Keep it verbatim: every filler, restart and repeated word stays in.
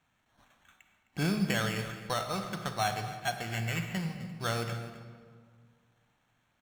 Boom barriers were also provided at the Yanation Road